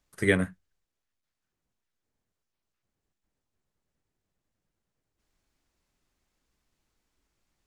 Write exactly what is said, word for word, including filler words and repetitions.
gene.